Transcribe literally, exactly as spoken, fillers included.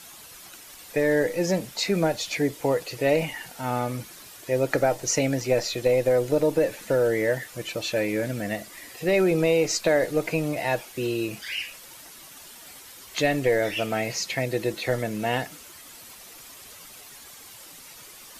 There isn't too much to report today. Um, they look about the same as yesterday. They're a little bit furrier, which I'll show you in a minute. Today we may start looking at the gender of the mice, trying to determine that.